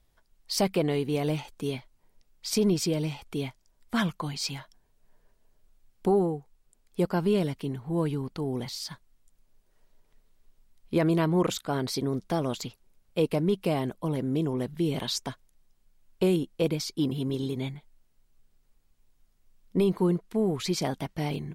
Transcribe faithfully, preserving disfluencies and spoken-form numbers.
Säkenöiviä lehtiä, sinisiä lehtiä, valkoisia. Puu, joka vieläkin huojuu tuulessa. Ja minä murskaan sinun talosi, eikä mikään ole minulle vierasta, ei edes inhimillinen. Niin kuin puu sisältäpäin